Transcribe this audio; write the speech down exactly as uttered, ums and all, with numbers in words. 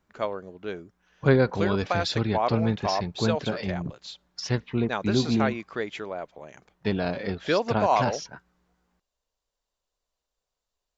Juega como defensor y actualmente se encuentra en Sheffield Lublin de la Ekstraklasa.